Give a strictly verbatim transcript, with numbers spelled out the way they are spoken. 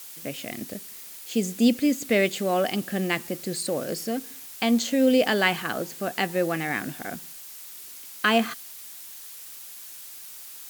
efficient. She's deeply spiritual and connected to Source, and truly a lighthouse for everyone around her. I